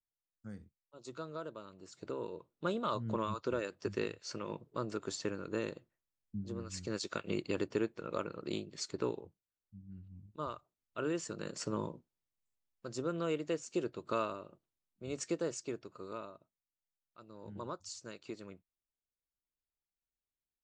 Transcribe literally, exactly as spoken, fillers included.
はい。まあ、時間があればなんですけど、まあ今はこのアうん。ウトライヤーやってて、その満足してるので、うん。自分の好きな時間にやれてるってのがあるのでいいんですけど、うん。まあ、あれですよね、その、まあ、自分のやりたいスキルとか、身につけたいスキルとかが、あの、まあ、うん。マッチしない求人もい